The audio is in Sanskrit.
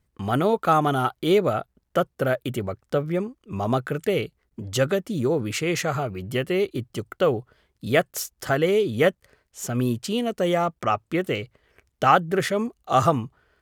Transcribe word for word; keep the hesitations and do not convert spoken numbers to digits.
मनोकामना एव तत्र इति वक्तव्यं मम कृते जगति यो विशेषः विद्यते इत्युक्तौ यत् स्थले यत् समीचीनतया प्राप्यते तादृशम् अहं